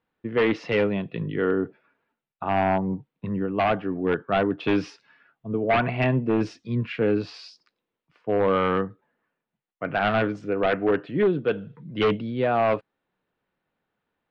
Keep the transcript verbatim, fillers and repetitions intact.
be very salient in your um, in your larger work, right? Which is, on the one hand, this interest for, but I don't know if it's the right word to use, but the idea of